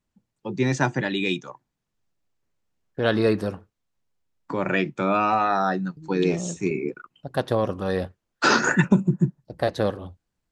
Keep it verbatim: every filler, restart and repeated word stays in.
¿O tienes a Feraligator? Pero Alligator. Correcto. Ay, no puede Eh, ser. Está cachorro todavía. Está cachorro.